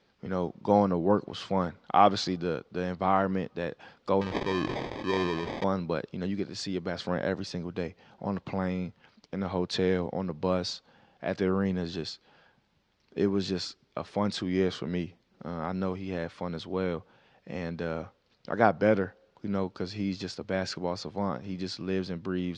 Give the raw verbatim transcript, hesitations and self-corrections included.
you know, going to work was fun. Obviously, the the environment that Golden State created was fun, but you know, you get to see your best friend every single day on the plane, in the hotel, on the bus, at the arena. It's just, it was just a fun two years for me. Uh, I know he had fun as well, and uh, I got better, you know, because he's just a basketball savant. He just lives and breathes